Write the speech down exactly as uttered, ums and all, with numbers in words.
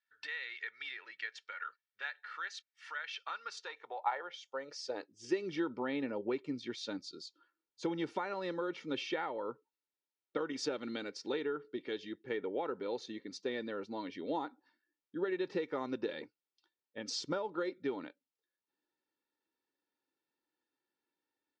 day immediately gets better. That crisp, fresh, unmistakable Irish Spring scent zings your brain and awakens your senses. So when you finally emerge from the shower, thirty-seven minutes later, because you pay the water bill so you can stay in there as long as you want, you're ready to take on the day. And smell great doing it.